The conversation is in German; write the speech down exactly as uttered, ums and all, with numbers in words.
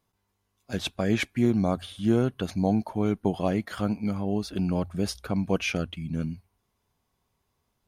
Als Beispiel mag hier das Mongkol-Borai-Krankenhaus in Nordwest-Kambodscha dienen.